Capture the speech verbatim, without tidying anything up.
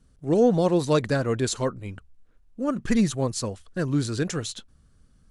Role models like that are disheartening. One pities oneself and loses interest.